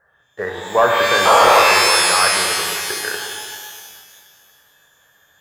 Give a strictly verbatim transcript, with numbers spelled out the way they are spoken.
A large percentage of people who are not English speakers.